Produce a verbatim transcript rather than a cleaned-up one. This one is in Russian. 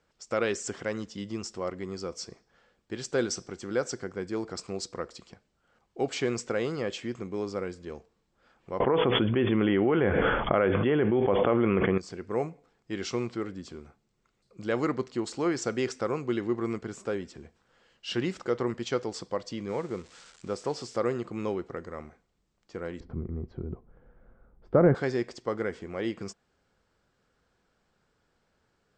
стараясь сохранить единство организации, перестали сопротивляться, когда дело коснулось практики. Общее настроение, очевидно, было за раздел. Вопрос о судьбе земли и воли, о разделе был поставлен, наконец, ребром и решен утвердительно. Для выработки условий с обеих сторон были выбраны представители. Шрифт, которым печатался партийный орган, достался сторонникам новой программы. Террористам имеется в виду. Старая хозяйка типографии Мария Константиновна